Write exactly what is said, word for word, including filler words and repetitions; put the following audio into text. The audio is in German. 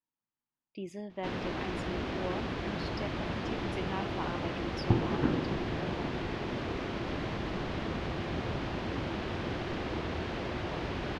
Diese werden dem einzelnen Ohr und der kognitiven Signalverarbeitung zugeordnet.